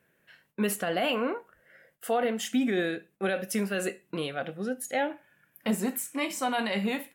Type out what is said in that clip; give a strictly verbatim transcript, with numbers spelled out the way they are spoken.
Mister Lang vor dem Spiegel, oder beziehungsweise, nee, warte, wo sitzt er? Er sitzt nicht, sondern er hilft